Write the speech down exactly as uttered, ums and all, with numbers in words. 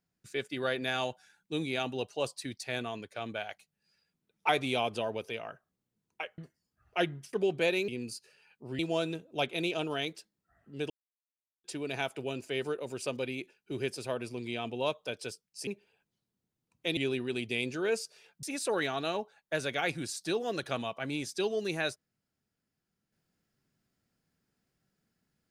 fifty right now. Lungiambula plus two ten on the comeback. I the odds are what they are. I I triple betting teams anyone like any unranked middle two and a half to one favorite over somebody who hits as hard as Lungiambula. That's just see and really really dangerous. See Soriano as a guy who's still on the come up. I mean, he still only has